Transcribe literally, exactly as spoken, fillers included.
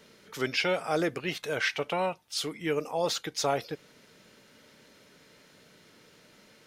Ich beglückwünsche alle Berichterstatter zu ihren ausgezeichneten